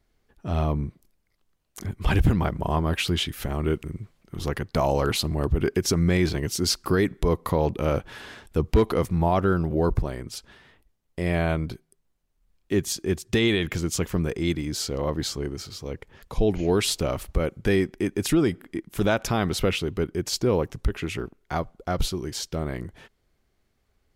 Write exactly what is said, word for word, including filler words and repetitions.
Um, it might have been my mom, actually. She found it, and it was like a dollar somewhere, but it, it's amazing. It's this great book called uh, The Book of Modern Warplanes. And it's it's dated because it's like from the eighties. So obviously this is like Cold War stuff, but they it, it's really, for that time especially, but it's still like the pictures are ab- absolutely stunning.